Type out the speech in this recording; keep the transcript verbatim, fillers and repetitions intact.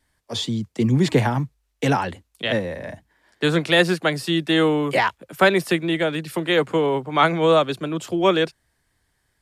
og sige, det er nu, vi skal have ham, eller aldrig. Ja. Øh, det er jo sådan klassisk, man kan sige, det er jo ja. forhandlingsteknikker, de fungerer jo på, på mange måder, hvis man nu truer lidt,